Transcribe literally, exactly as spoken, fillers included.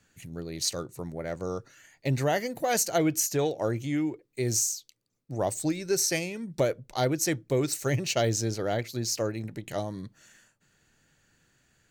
you can really start from whatever. And Dragon Quest, I would still argue, is roughly the same, but I would say both franchises are actually starting to become